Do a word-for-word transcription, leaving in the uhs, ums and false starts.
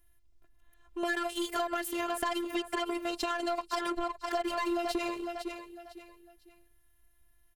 મારો ઈ-કોમર્સ વ્યવસાય વિક્રમી વેચાણનો અનુભવ કરી રહ્યો છે.